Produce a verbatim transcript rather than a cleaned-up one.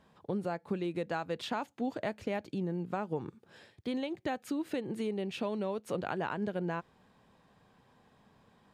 Unser Kollege David Schafbuch erklärt Ihnen, warum. Den Link dazu finden Sie in den Shownotes und alle anderen Nachrichten